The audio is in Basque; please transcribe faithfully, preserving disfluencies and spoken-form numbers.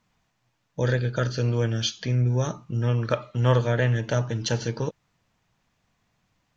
Horrek ekartzen duen astindua, nor garen eta pentsatzeko.